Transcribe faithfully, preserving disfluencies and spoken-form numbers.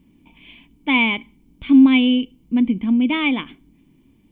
แต่ทำไมมันถึงทำไม่ได้ล่ะ